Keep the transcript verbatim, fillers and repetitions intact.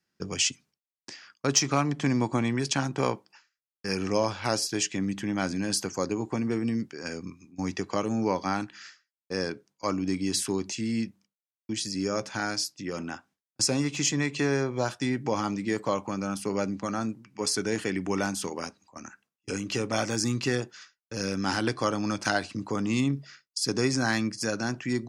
باشیم. حالا چی کار میتونیم بکنیم؟ یه چند تا راه هستش که میتونیم از اینا استفاده بکنیم، ببینیم محیط کارمون واقعا آلودگی صوتی توش زیاد هست یا نه. مثلا یکیش اینه که وقتی با همدیگه کارکنان دارن صحبت میکنن با صدای خیلی بلند صحبت میکنن، یا اینکه بعد از اینکه محل کارمون رو ترک میکنیم صدای زنگ زدن توی